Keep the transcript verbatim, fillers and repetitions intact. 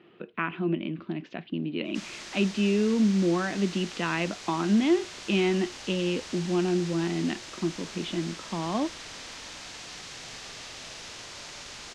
at home and in clinic stuff you can be doing. I do more of a deep dive on this in a one-on-one consultation call.